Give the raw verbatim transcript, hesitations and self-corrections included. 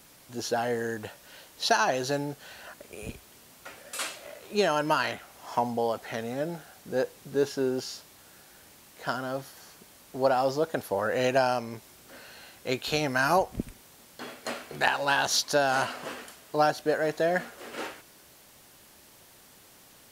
desired size. And, you know, in my humble opinion, that this is kind of what I was looking for. It, um, it came out, that last, uh, last bit right there.